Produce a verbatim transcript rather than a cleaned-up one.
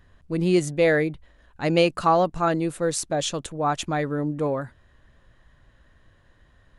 When he is buried, I may call upon you for a special to watch my room door.